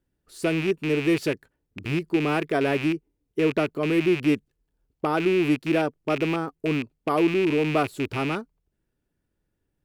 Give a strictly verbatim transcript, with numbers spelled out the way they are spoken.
सङ्गीत निर्देशक भी. कुमारका लागि एउटा कमेडी गीत पालु विकिरा पद्मा उन पाउलु रोम्बा सुथामा?